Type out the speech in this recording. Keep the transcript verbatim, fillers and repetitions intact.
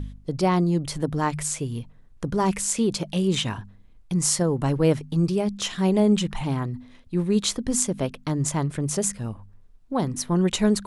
the Danube to the Black Sea, the Black Sea to Asia, and so by way of India, China, and Japan, you reach the Pacific and San Francisco, whence one returns